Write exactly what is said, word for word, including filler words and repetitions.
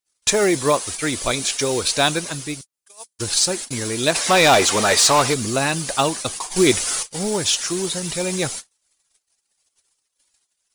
Terry brought the three pints Joe was standing, and big the sight nearly left my eyes when I saw him land out a quid. Oh, as true as I'm telling you.